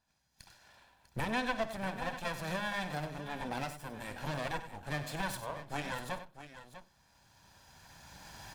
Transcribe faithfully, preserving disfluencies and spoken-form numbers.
몇 년 전 같으면 그렇게 해서 해외여행 가는 분들이 많았을 텐데 그건 어렵고 그냥 집에서 구일 연속? 구일 연속?